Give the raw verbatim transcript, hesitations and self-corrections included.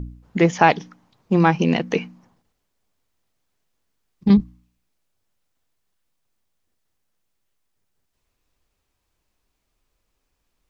de sal, imagínate. Mm.